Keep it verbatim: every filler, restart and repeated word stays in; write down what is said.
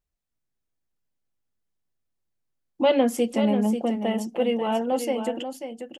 Bueno, sí, Bueno, teniendo en sí, cuenta teniendo eso, en pero cuenta eso, igual no pero sé, yo igual creo no sé, yo creo